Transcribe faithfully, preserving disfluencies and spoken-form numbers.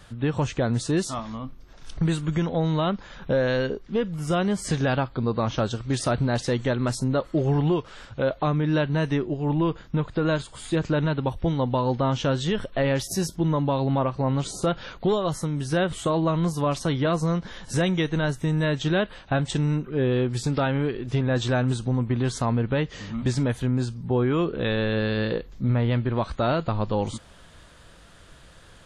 Xoş gəlmişsiniz. Sağ olun. Biz bugün onunla e, web dizaynin sirləri haqqında danışacağıq. Bir saytın ərsəyə gəlməsində uğurlu e, amillər nədir, uğurlu nöqtələr, xüsusiyyətlər nədir? Bax, bununla bağlı danışacağıq. Əgər siz bununla bağlı maraqlanırsınızsa, qulaq asın bizə. Suallarınız varsa yazın, zəng edin əziz dinləyicilər. Həmçinin e, bizim daimi dinləyicilərimiz bunu bilir, Samir bəy. Hı -hı. Bizim efirimiz boyu e, müəyyən bir vaxtda, daha doğrusu